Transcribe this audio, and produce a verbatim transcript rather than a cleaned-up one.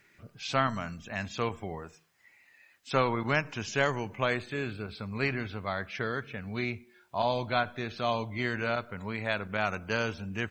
sermons and so forth. So we went to several places, uh, some leaders of our church, and we all got this all geared up, and we had about a dozen different